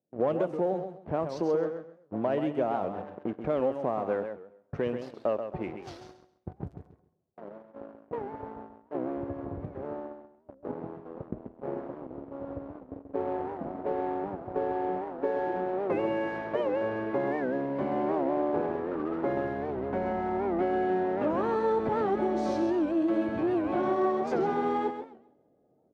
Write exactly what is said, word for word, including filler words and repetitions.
Wonderful Counselor, Mighty God, Eternal Father, Prince of Peace.